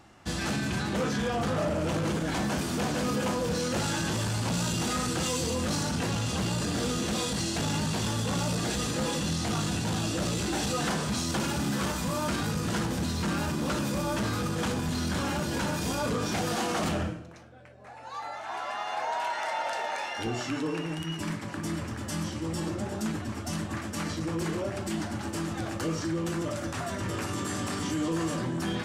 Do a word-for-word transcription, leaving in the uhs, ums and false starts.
She go right, she go right, she go right.